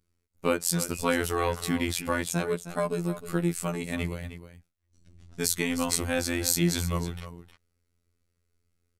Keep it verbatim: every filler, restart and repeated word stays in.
But since the players are all two D sprites, that would probably look pretty funny anyway. This game also has a season mode.